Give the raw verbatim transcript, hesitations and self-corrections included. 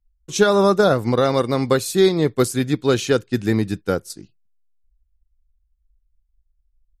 Журчала вода в мраморном бассейне посреди площадки для медитаций.